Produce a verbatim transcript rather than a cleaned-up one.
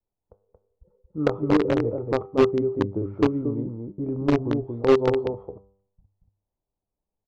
Marié avec Marguerite de Chauvigny, il mourut sans enfant.